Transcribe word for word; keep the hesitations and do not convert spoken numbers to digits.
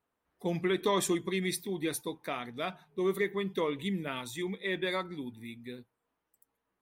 Completò i suoi primi studi a Stoccarda, dove frequentò il Gymnasium Eberhard Ludwig.